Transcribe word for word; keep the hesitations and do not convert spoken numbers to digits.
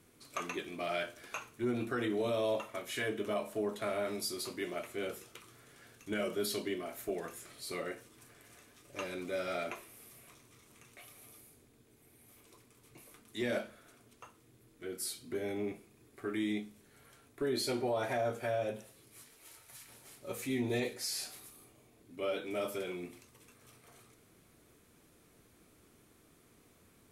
I'm getting by, doing pretty well. I've shaved about four times. This will be my fifth. No, this will be my fourth, sorry. And uh, yeah, it's been pretty pretty simple. I have had a few nicks, but nothing